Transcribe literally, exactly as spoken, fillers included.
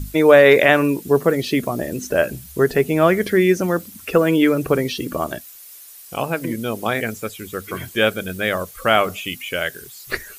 anyway, and we're putting sheep on it instead. We're taking all your trees and we're killing you and putting sheep on it. I'll have you know, my ancestors are from Devon and they are proud sheep shaggers.